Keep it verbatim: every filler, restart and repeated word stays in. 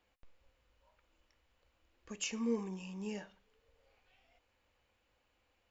почему мне не